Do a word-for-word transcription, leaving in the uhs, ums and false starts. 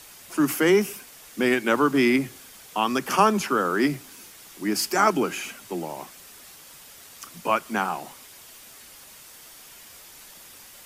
Through faith, may it never be. On the contrary, we establish the law. But now,